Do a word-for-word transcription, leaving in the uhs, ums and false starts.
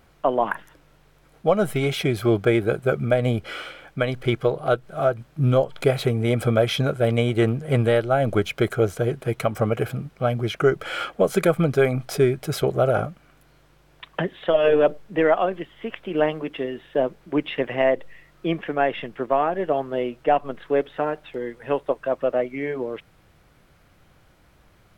a life. One of the issues will be that, that many many people are, are not getting the information that they need in, in their language because they, they come from a different language group. What's the government doing to, to sort that out? So uh, there are over sixty languages uh, which have had information provided on the government's website through health dot gov dot a u or